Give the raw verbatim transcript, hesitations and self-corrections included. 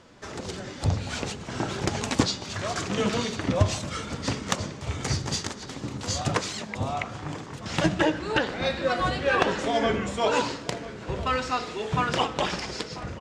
Sors Manu, sors. On fera le centre, on fera le centre.